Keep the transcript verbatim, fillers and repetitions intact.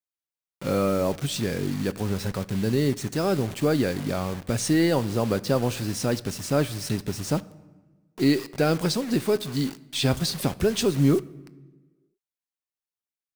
Euh, en plus, il, a, il approche de la cinquantaine d'années, et cetera. Donc, tu vois, il y a, il y a un passé en disant, bah tiens, avant je faisais ça, il se passait ça, je faisais ça, il se passait ça. Et t'as l'impression que des fois, tu te dis, j'ai l'impression de faire plein de choses mieux.